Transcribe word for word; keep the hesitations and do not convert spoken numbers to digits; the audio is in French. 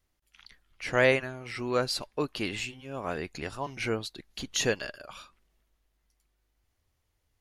Trainer joua son hockey junior avec les Rangers de Kitchener.